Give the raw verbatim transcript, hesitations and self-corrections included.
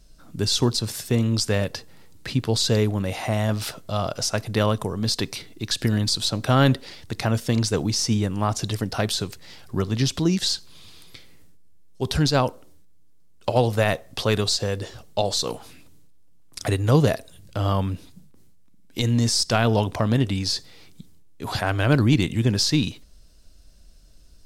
the sorts of things that people say when they have uh, a psychedelic or a mystic experience of some kind, the kind of things that we see in lots of different types of religious beliefs. Well, it turns out all of that Plato said also. I didn't know that. Um, in this dialogue, Parmenides, I mean, I'm going to read it, you're going to see.